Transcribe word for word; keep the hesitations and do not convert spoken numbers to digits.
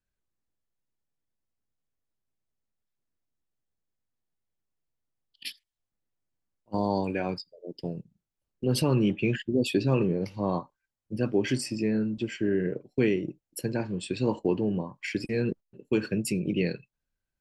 哦，了解，我懂。那像你平时在学校里面的话，你在博士期间就是会参加什么学校的活动吗？时间会很紧一点